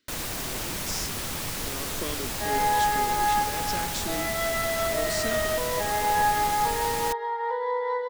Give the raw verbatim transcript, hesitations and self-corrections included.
It's not from a British formation. That's actually all seven.